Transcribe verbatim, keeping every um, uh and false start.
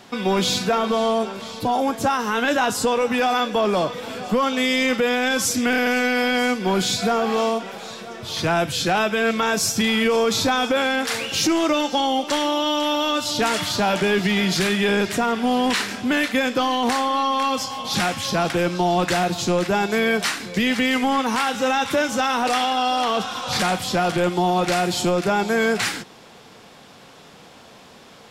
مجتبی تا اون تا همه دستا رو بیارن بالا. گلی به اسم مجتبی، شب شب مستی و شب شور و غوغاست، شب شب ویژه تمام گداهاست، شب شب مادر شدن بیبیمون حضرت زهراست، شب شب مادر شدن